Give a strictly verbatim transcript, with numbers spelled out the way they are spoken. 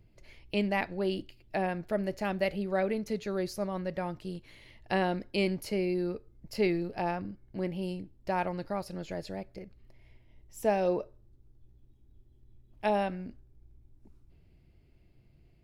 in that week, um, from the time that he rode into Jerusalem on the donkey, um, into to um, when he died on the cross and was resurrected. So, um,